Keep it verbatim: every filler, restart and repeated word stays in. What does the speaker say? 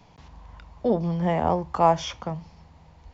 умная алкашка